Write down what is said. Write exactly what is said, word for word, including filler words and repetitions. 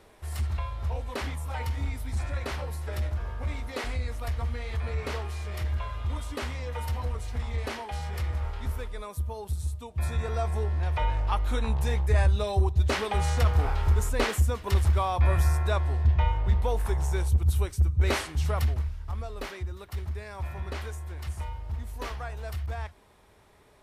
Over beats like these, we straight coasting. Wave your hands like a man-made ocean. What you hear is poetry in motion. You thinking I'm supposed to stoop to your level? Never that. I couldn't dig that low with the drill and shovel. This ain't as simple as God versus devil. We both exist betwixt the bass and treble. I'm elevated looking down from a distance. You front, right, left, back.